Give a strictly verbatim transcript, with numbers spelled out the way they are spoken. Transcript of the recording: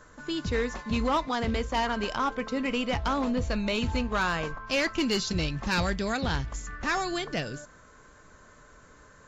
Features, you won't want to miss out on the opportunity to own this amazing ride. Air conditioning, power door locks, power windows,